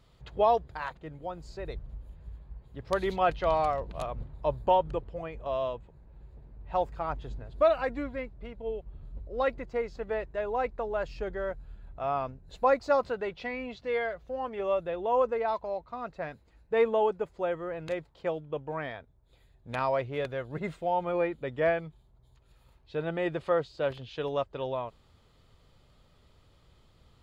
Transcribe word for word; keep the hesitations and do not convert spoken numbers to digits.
twelve pack in one sitting. You pretty much are um, above the point of health consciousness. But I do think people like the taste of it. They like the less sugar. Um, Spiked Seltzer, they changed their formula. They lowered the alcohol content. They lowered the flavor, and they've killed the brand. Now I hear they're reformulating again. Shouldn't have made the first session. Should have left it alone.